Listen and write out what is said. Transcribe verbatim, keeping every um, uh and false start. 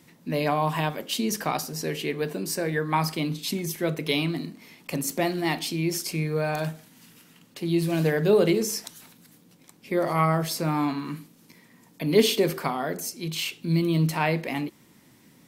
They all have a cheese cost associated with them, so your mouse gains cheese throughout the game and can spend that cheese to uh, to use one of their abilities. Here are some initiative cards, each minion type and